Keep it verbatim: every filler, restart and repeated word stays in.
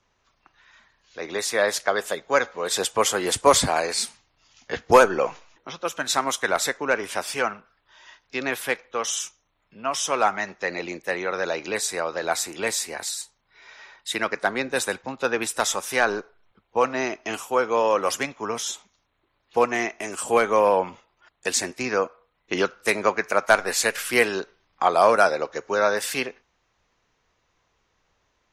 La Iglesia es cabeza y cuerpo, es esposo y esposa, es, es pueblo. Nosotros pensamos que la secularización tiene efectos no solamente en el interior de la Iglesia o de las iglesias, sino que también desde el punto de vista social pone en juego los vínculos, pone en juego el sentido, que yo tengo que tratar de ser fiel a la hora de lo que pueda decir,